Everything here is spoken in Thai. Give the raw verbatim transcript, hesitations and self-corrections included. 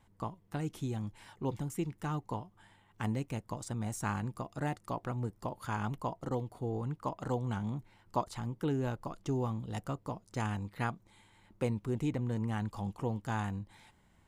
เกาะใกล้เคียงรวมทั้งสิ้นเก้าเกาะอันได้แก่เกาะแสมสารเกาะแรดเกาะปลาหมึกเกาะขามเกาะโรงโขนเกาะโรงหนังเกาะช้างเกลือเกาะจวงและก็เกาะจานครับเป็นพื้นที่ดำเนินงานของโครงการ